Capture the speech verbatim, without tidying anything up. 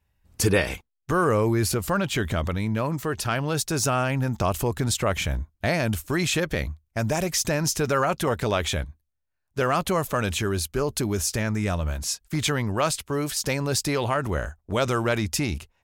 today. Burrow is a furniture company known for timeless design and thoughtful construction, and free shipping, and that extends to their outdoor collection. Their outdoor furniture is built to withstand the elements, featuring rust-proof stainless steel hardware, weather-ready teak,